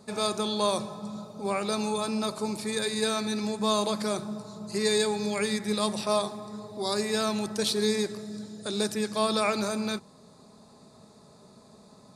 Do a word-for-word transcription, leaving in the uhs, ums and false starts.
عباد الله، واعلموا أنكم في أيام مباركة هي يوم عيد الأضحى وأيام التشريق التي قال عنها النبي